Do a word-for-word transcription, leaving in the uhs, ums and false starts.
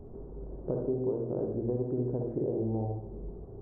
but Singapore is not a developing country anymore.